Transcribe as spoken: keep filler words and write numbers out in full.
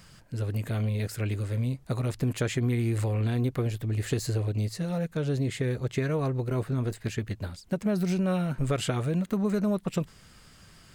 zawodnikami ekstraligowymi. Akurat w tym czasie mieli wolne. Nie powiem, że to byli wszyscy zawodnicy, ale każdy z nich się ocierał albo grał nawet w pierwszej piętnastce. Natomiast drużyna Warszawy, no to było wiadomo od początku.